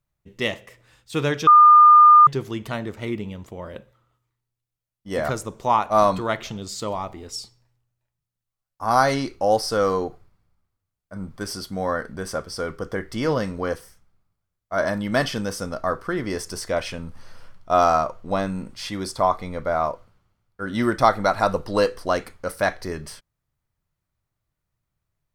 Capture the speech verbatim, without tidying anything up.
dick. So they're just actively kind of hating him for it. Yeah. Because the plot um, direction is so obvious. I also, and this is more this episode, but they're dealing with, uh, and you mentioned this in the, our previous discussion, uh, when she was talking about, or you were talking about how the blip, like, affected